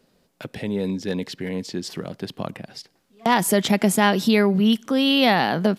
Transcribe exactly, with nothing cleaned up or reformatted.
opinions and experiences throughout this podcast. Yeah, so check us out here weekly. Uh, the